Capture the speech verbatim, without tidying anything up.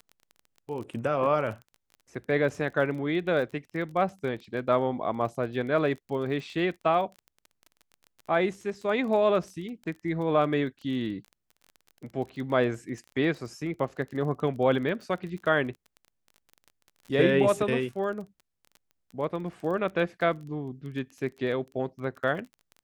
Pô, que da hora. Você pega assim a carne moída, tem que ter bastante, né? Dá uma amassadinha nela e põe o recheio e tal. Aí você só enrola assim, tenta enrolar meio que um pouquinho mais espesso assim, pra ficar que nem um rocambole mesmo, só que de carne. E aí Sei, bota no sei. forno. Bota no forno até ficar do, do jeito que você quer o ponto da carne.